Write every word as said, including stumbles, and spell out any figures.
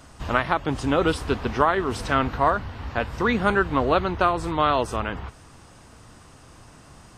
And I happened to notice that the Driverstown car had three hundred eleven thousand miles on it.